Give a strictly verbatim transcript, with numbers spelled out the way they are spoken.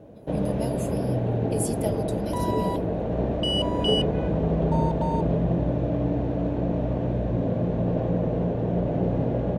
Une mère au foyer hésite à retourner travailler.